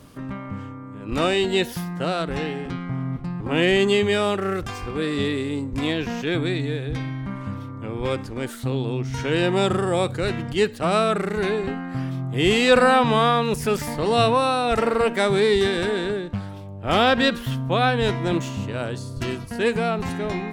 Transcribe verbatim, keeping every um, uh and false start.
но и не старые, мы не мертвые, не живые. Вот мы слушаем рокот гитары и романсы, слова роковые о беспамятном счастье цыганском,